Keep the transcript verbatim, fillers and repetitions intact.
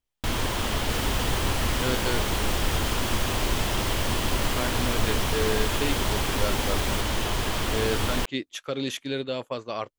Evet, evet. Aynen öyle. Eee, şey gibi oldu galiba. Eee, sanki çıkar ilişkileri daha fazla arttı